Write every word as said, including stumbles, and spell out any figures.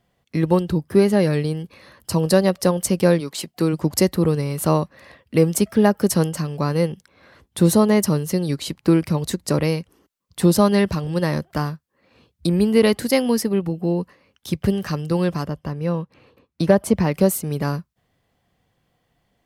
일본 도쿄에서 열린 정전협정 체결 육십 돌 국제토론회에서 램지 클라크 전 장관은 조선의 전승 육십 돌 경축절에 조선을 방문하였다. 인민들의 투쟁 모습을 보고 깊은 감동을 받았다며 이같이 밝혔습니다.